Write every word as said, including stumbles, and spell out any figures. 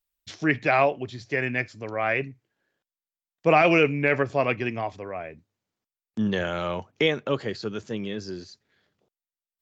freaked out when she's standing next to the ride. But I would have never thought of getting off the ride. No. And okay, so the thing is, is